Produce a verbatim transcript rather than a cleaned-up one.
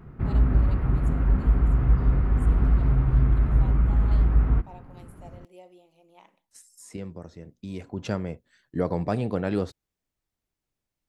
para poder comenzar el día. Siento que, que me falta algo para comenzar el día bien genial. cien por ciento. Y escúchame, lo acompañen con algo